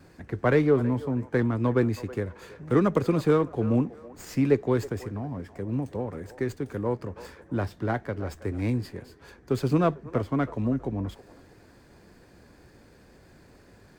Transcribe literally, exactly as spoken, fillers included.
que para ellos no son temas, no ven ni siquiera. Pero una persona ciudadana común sí le cuesta decir, no, es que un motor, es que esto y que el otro, las placas, las tenencias. Entonces una persona común como nosotros,